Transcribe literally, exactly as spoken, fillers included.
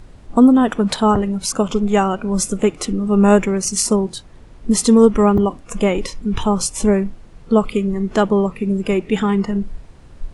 On the night when Tarling of Scotland Yard was the victim of a murderous assault, Mister Milburgh unlocked the gate and passed through, locking and double-locking the gate behind him.